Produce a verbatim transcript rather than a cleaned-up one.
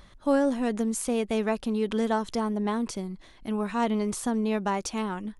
Hoyle heard them say they reckoned you'd lit off down the mountain and were hiding in some nearby town.